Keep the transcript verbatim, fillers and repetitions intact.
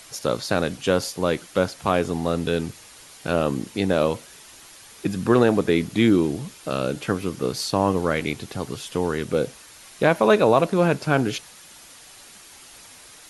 stuff sounded just like Best Pies in London. Um, you know, it's brilliant what they do uh, in terms of the songwriting to tell the story. But yeah, I felt like a lot of people had time to sh-